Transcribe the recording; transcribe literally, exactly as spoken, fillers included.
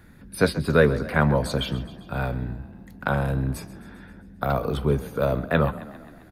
The session today was a Camwell session, um, and uh, it was with um, Emma.